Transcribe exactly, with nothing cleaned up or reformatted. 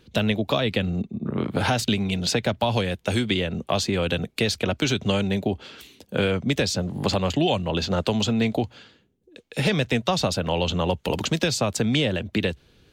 tämän niin kuin kaiken häslingin sekä pahojen että hyvien asioiden keskellä pysyt noin niin kuin, ö, miten sen sanoisi, luonnollisena ja tuommoisen niin kuin hemmetin tasaisen olosena loppujen lopuksi. Miten saat sen mielen pidettyä